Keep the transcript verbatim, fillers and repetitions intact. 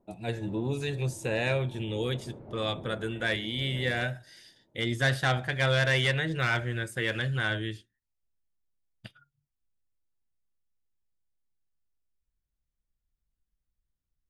as luzes no céu de noite pra, pra dentro da ilha. Eles achavam que a galera ia nas naves, né? Saía nas naves.